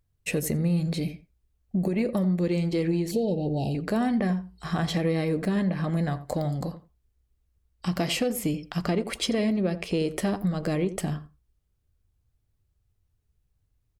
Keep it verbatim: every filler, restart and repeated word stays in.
Emishozi mingi guri omu burengye rw'izooba bwa Uganda aha nsharo ya Uganda hamwe na Congo. Akashozi akari kukirayo nibakeeta Margarita.